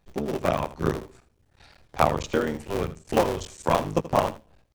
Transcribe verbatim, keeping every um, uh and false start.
spool valve groove. Power steering fluid flows from the pump